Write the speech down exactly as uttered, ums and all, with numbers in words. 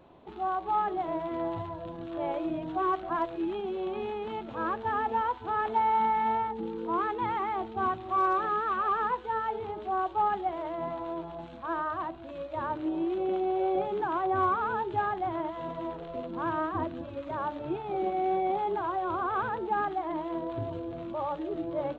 বলে এই কথাটি ঢাকার ফলে অনেক কথা যাইব বলে আছি আমি নয়ন জলে আছি আমি নয়ন জলে বলতে